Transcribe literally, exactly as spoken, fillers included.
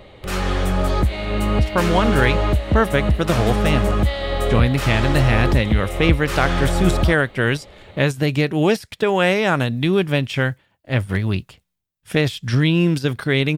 From Wondery, perfect for the whole family. Join the Cat in the Hat and your favorite Doctor Seuss characters as they get whisked away on a new adventure every week. Fish dreams of creating